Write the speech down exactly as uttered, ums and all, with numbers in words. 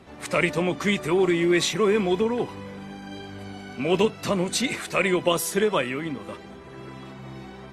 二人とも悔いておるゆえ城へ戻ろう。戻った後二人を罰すればよいのだ。